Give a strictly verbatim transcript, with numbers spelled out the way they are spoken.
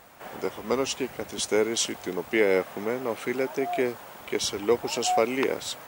Ενδεχομένως και η καθυστέρηση την οποία έχουμε να οφείλεται και, και σε λόγους ασφαλείας.